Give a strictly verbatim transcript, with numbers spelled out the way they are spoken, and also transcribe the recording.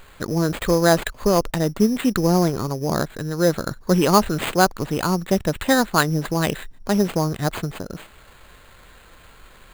at once to arrest Quilp at a dingy dwelling on a wharf in the river, where he often slept with the object of terrifying his wife by his long absences.